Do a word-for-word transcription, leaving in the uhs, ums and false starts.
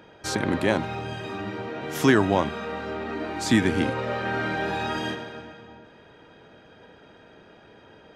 Same again. Fleer one. See the heat.